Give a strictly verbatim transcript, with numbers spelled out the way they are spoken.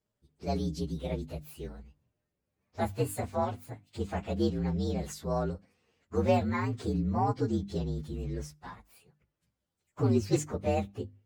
la legge di gravitazione. La stessa forza che fa cadere una mela al suolo governa anche il moto dei pianeti nello spazio. Con le sue scoperte